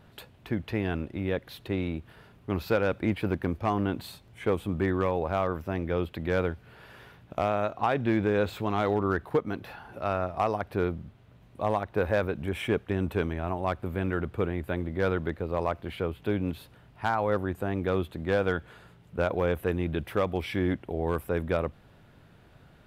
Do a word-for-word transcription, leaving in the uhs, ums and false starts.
two ten E X T. We're going to set up each of the components, show some B-roll, how everything goes together. Uh, I do this when I order equipment. Uh, I like to I like to have it just shipped in to me. I don't like the vendor to put anything together because I like to show students how everything goes together. That way, if they need to troubleshoot or if they've got a